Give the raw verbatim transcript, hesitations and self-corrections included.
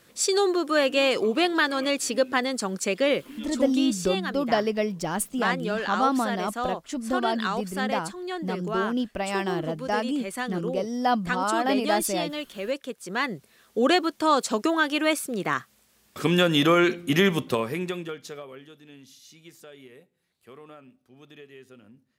신혼부부에게 오백만 원을 지급하는 정책을 조기 시행합니다. 만 열아홉 살에서 서른아홉 살의 청년들과 초보부부들이 대상으로 당초 내년 시행을 계획했지만 올해부터 적용하기로 했습니다. 금년 일월 일일부터 행정 절차가 완료되는 시기 사이에 결혼한 부부들에 대해서는